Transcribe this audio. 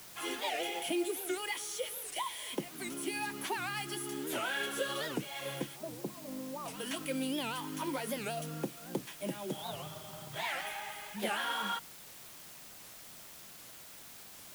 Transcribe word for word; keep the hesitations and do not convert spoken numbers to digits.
Can you feel that shift? Every tear I cry just turns to a gift. But look at me now, I'm rising up, and I won't back down.